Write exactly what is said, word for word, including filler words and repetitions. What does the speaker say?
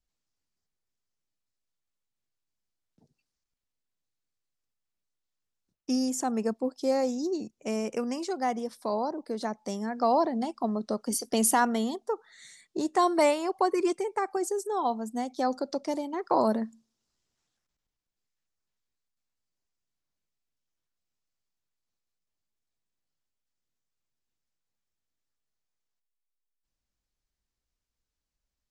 Isso, amiga, porque aí é, eu nem jogaria fora o que eu já tenho agora, né? Como eu tô com esse pensamento, e também eu poderia tentar coisas novas, né? Que é o que eu tô querendo agora.